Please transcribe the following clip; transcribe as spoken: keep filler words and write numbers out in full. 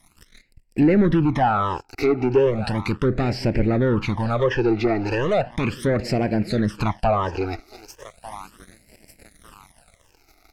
l'emotività che è di dentro e che poi passa per la voce, con una voce del genere, non è per forza la canzone strappalacrime.